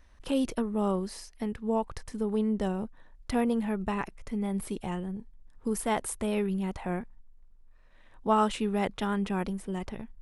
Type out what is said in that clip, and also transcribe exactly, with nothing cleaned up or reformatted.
Kate arose and walked to the window, turning her back to Nancy Ellen, who sat staring at her, while she read John Jardine's letter.